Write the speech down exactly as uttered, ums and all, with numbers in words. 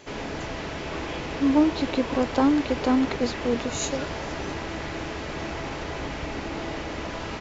мультики про танки танк из будущего